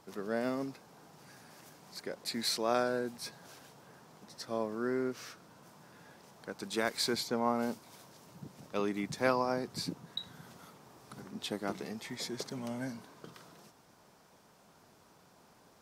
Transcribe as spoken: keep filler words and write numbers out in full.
it around. It's got two slides, it's a tall roof, got the jack system on it, L E D taillights. Go ahead and check out the entry system on it.